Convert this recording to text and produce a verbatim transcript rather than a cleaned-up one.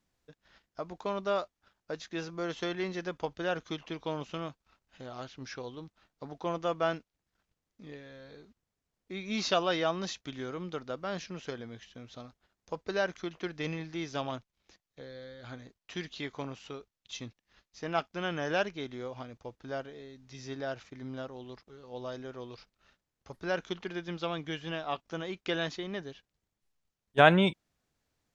Ya bu konuda açıkçası böyle söyleyince de popüler kültür konusunu e, açmış oldum. Ya bu konuda ben e, inşallah yanlış biliyorumdur da ben şunu söylemek istiyorum sana. Popüler kültür denildiği zaman e, hani Türkiye konusu için senin aklına neler geliyor? Hani popüler e, diziler, filmler olur, e, olaylar olur. Popüler kültür dediğim zaman gözüne, aklına ilk gelen şey nedir? Yani